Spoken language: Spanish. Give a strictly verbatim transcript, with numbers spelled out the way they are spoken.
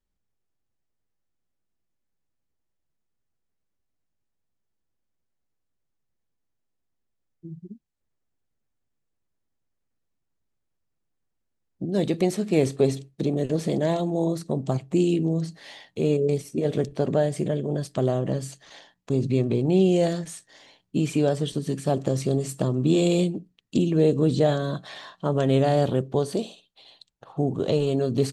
Ujú. No, yo pienso que después primero cenamos, compartimos, eh, si el rector va a decir algunas palabras, pues bienvenidas, y si va a hacer sus exaltaciones también, y luego ya a manera de repose, jug- eh, nos